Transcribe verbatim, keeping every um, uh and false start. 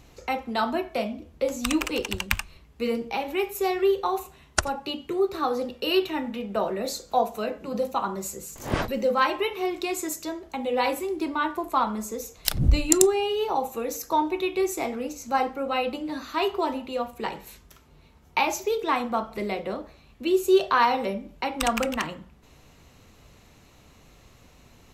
At number ten is U A E with an average salary of forty-two thousand eight hundred dollars offered to the pharmacists. With a vibrant healthcare system and a rising demand for pharmacists, the U A E offers competitive salaries while providing a high quality of life. As we climb up the ladder, we see Ireland at number nine.